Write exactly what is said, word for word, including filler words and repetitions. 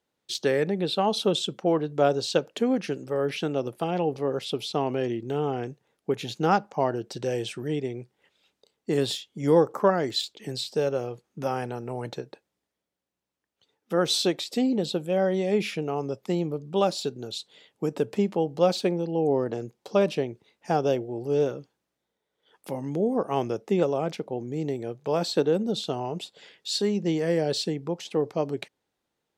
Standing is also supported by the Septuagint version of the final verse of Psalm eighty-nine, which is not part of today's reading, is your Christ instead of thine anointed. Verse sixteen is a variation on the theme of blessedness, with the people blessing the Lord and pledging how they will live. For more on the theological meaning of blessed in the Psalms, see the A I C Bookstore publication.